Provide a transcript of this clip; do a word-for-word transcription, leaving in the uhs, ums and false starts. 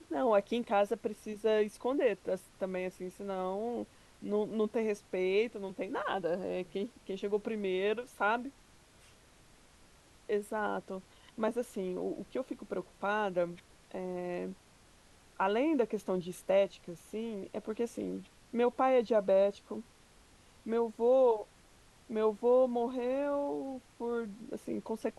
Não, aqui em casa precisa esconder tas- também, assim, senão não, não tem respeito, não tem nada. É quem, quem chegou primeiro, sabe? Exato. Mas assim, o, o que eu fico preocupada, é, além da questão de estética, assim, é porque assim, meu pai é diabético, meu vô, meu vô morreu por, assim, consequências